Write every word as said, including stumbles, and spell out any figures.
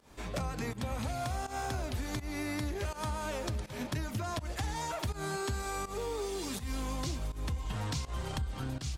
I leave my heart behind if I would ever lose you.